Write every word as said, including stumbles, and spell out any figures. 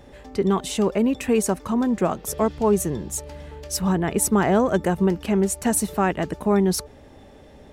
did not show any trace of common drugs or poisons. Suhana Ismail, a government chemist, testified at the coroner's